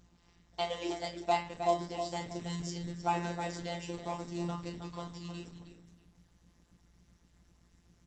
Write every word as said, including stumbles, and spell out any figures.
Analysts expect the positive sentiments in the private residential property market to continue.